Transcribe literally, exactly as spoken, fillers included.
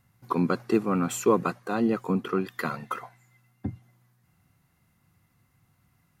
Combatteva una sua battaglia contro il cancro.